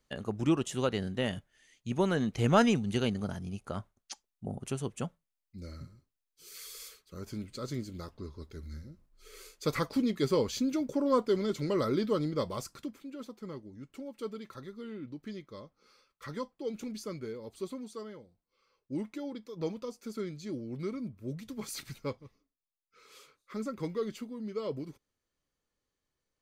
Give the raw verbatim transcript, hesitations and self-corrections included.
그 무료로 취소가 되는데 이번에는 대만이 문제가 있는 건 아니니까 뭐 어쩔 수 없죠. 네. 자, 하여튼 좀 짜증이 좀 났고요. 그것 때문에. 자, 다쿠님께서 신종 코로나 때문에 정말 난리도 아닙니다. 마스크도 품절 사태 나고 유통업자들이 가격을 높이니까 가격도 엄청 비싼데 없어서 못 사네요. 올겨울이 따, 너무 따뜻해서인지 오늘은 모기도 봤습니다. 항상 건강이 최고입니다. 모두